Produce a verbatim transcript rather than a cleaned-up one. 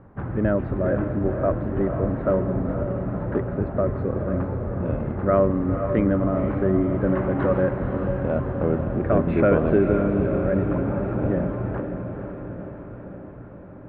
Being able to like walk up to people and tell them fix this bug sort of thing, yeah. rather than ping them on R Z, you don't know if they've got it, yeah. or you can't show it to them or anything. Yeah.